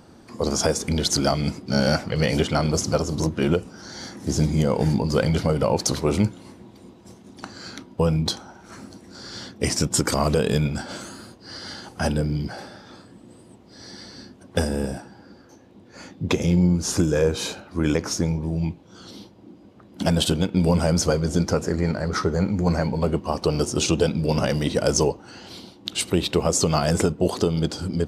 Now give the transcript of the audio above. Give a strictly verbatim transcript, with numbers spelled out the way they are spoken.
Also das heißt, Englisch zu lernen. Äh, wenn wir Englisch lernen müssen, wäre das ein bisschen blöde. Wir sind hier, um unser Englisch mal wieder aufzufrischen. Und ich sitze gerade in einem äh, Game slash Relaxing Room eines Studentenwohnheims, weil wir sind tatsächlich in einem Studentenwohnheim untergebracht und das ist studentenwohnheimig. Also sprich, du hast so eine Einzelbuchte mit, mit